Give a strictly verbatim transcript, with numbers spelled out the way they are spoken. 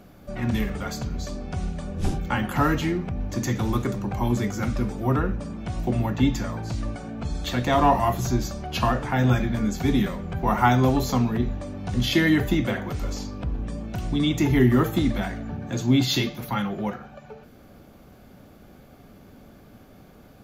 and their investors. I encourage you to take a look at the proposed exemptive order for more details. Check out our office's chart highlighted in this video for a high-level summary and share your feedback with us. We need to hear your feedback as we shape the final order.